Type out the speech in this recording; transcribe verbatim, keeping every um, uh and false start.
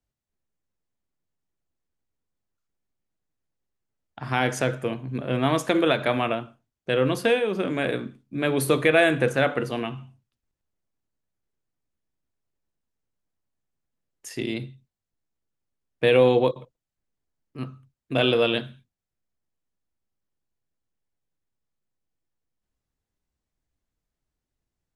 Ajá, exacto. Nada más cambio la cámara. Pero no sé, o sea, me, me gustó que era en tercera persona. Sí. Pero bu- dale, dale.